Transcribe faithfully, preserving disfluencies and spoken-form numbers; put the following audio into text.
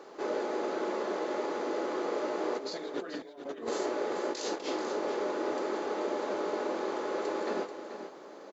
This thing's pretty bulletproof.